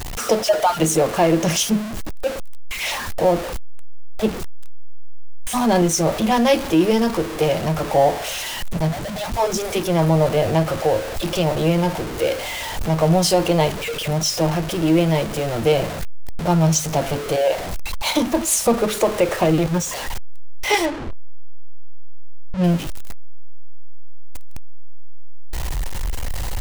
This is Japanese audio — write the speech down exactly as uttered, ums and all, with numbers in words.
取っちゃったんですよ、帰るときにこうそうなんですよ、いらないって言えなくって、なんかこうなんか日本人的なものでなんかこう意見を言えなくって、なんか申し訳ないっていう気持ちとはっきり言えないっていうので我慢して食べてすごく太って帰りましたうん